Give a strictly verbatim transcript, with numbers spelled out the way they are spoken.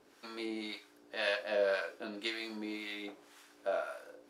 me uh, uh, and giving me uh,